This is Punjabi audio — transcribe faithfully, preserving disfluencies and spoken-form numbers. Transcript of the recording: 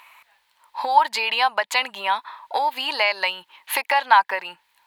ਹੋਰ ਜਿਹੜੀਆਂ ਬਚਣਗੀਆਂ ਉਹ ਵੀ ਲੈ ਲਈ, ਫਿਕਰ ਨਾ ਕਰੀਂ।